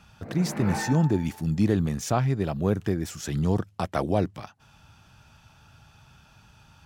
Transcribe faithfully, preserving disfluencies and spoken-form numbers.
la triste misión de difundir el mensaje de la muerte de su señor Atahualpa.